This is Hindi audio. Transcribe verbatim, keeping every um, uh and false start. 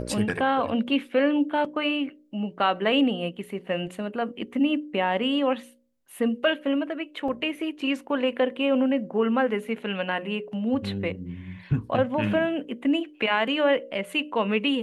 अच्छे उनका डायरेक्टर है। उनकी फिल्म का कोई मुकाबला ही नहीं है किसी फिल्म से। मतलब इतनी प्यारी और सिंपल फिल्म, मतलब एक छोटी सी चीज को लेकर के उन्होंने गोलमाल जैसी फिल्म बना ली एक मूंछ पे। हम्म और वो फिल्म इतनी प्यारी और ऐसी कॉमेडी